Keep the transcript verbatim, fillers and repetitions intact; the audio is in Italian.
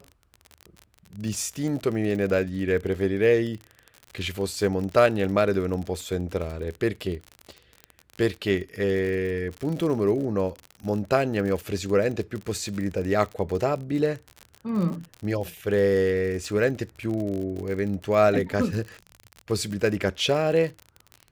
d'istinto mi viene da dire preferirei che ci fosse montagna e il mare dove non posso entrare. Perché? Perché, eh, punto numero uno, montagna mi offre sicuramente più possibilità di acqua potabile, Mm. mi offre sicuramente più eventuale ca- possibilità di cacciare